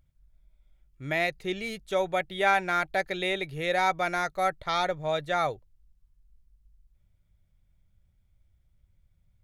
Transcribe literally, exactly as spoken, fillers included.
मैथिली चौबटिया नाटक लेल घेरा बना कऽ ठाढ़ भऽ जाउ।